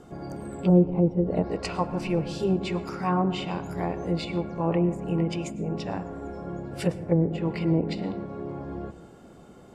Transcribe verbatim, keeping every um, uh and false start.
Located at the top of your head, your crown chakra is your body's energy center for spiritual connection.